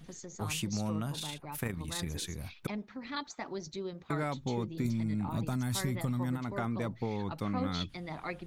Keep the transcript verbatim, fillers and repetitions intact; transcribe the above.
όχι μόνας, φεύγει σιγά σιγά. Πήγα από την, όταν άρχισε η οικονομία να ανακάμπτει από τον